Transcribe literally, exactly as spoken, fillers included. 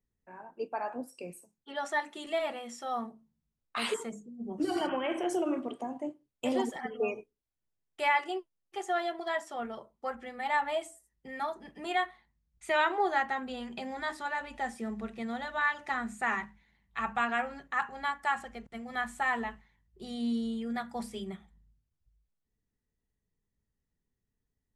Nada. Y para dos quesos. Y los alquileres son No, mi excesivos. amor, eso, eso es lo más importante. El Eso es algo alquiler. que alguien que se vaya a mudar solo por primera vez, no, mira, se va a mudar también en una sola habitación porque no le va a alcanzar a pagar un- a una casa que tenga una sala y una cocina.